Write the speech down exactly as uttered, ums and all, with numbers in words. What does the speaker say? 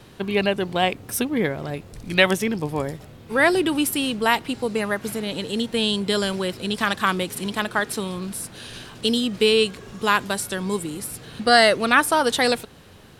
to be another black superhero. Like, you never seen it before. Rarely do we see black people being represented in anything dealing with any kind of comics, any kind of cartoons, any big blockbuster movies. But when I saw the trailer for